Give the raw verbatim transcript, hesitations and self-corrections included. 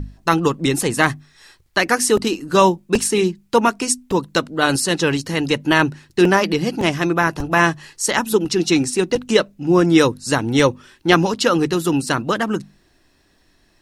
tăng đột biến xảy ra. Tại các siêu thị Go, Big C, Topmarket thuộc tập đoàn Central Retail Việt Nam, từ nay đến hết ngày hai mươi ba tháng ba sẽ áp dụng chương trình siêu tiết kiệm mua nhiều, giảm nhiều nhằm hỗ trợ người tiêu dùng giảm bớt áp lực